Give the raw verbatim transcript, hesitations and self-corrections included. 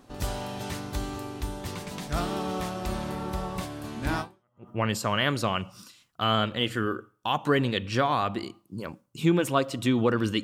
One to sell on Amazon. Um, and if you're operating a job, you know, humans like to do whatever's the